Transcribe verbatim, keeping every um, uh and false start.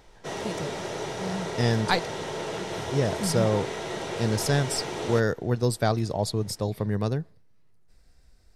They did. Yeah. And I, yeah, mm-hmm. so in a sense, were were those values also instilled from your mother?